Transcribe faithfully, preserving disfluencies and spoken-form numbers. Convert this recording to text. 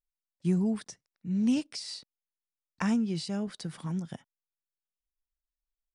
Je hoeft niks aan jezelf te veranderen.